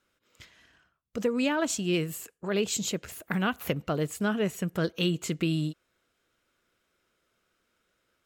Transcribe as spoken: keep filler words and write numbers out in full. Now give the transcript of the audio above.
But the reality is relationships are not simple. It's not a simple A to B.